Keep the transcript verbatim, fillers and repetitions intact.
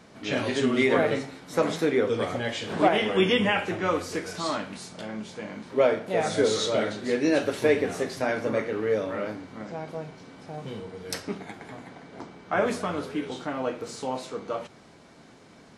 channel yeah, two is right. some yeah. studio the, the connection. We, right. didn't, we didn't have to go six times, I understand. Right, yeah. that's true. Right. Yeah, you didn't have to fake it six times to make it real, right? right? Exactly. So. Hmm. I always find those people kind of like the saucer abduction.